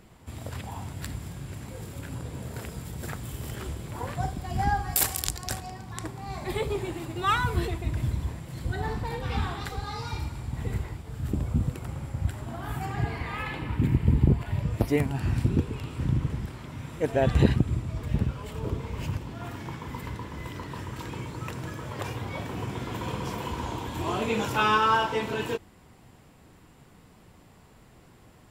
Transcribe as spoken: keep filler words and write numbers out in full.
Mom! Walang tayo. Jim, look at that. Oh, lagi masa temperature.